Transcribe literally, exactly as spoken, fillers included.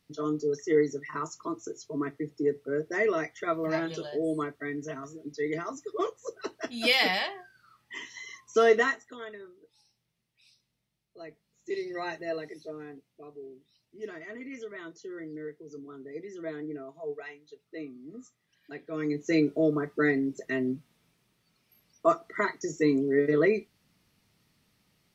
John do a series of house concerts for my fiftieth birthday, like travel around Fabulous. to all my friends' houses and do house concerts. Yeah. So that's kind of like sitting right there like a giant bubble, you know, and it is around touring Miracles and Wonder. It is around, you know, a whole range of things, like going and seeing all my friends and uh, practicing really